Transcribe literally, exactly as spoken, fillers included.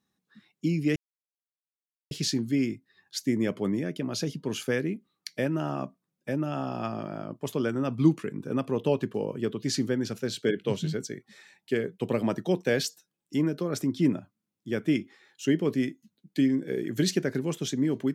Ήδη έχει συμβεί στην Ιαπωνία και μας έχει προσφέρει ένα, ένα, πώς το λένε, ένα blueprint, ένα πρωτότυπο για το τι συμβαίνει σε αυτές τις περιπτώσεις. Mm-hmm. Έτσι. Και το πραγματικό τεστ είναι τώρα στην Κίνα. Γιατί σου είπα ότι την, βρίσκεται ακριβώς στο σημείο που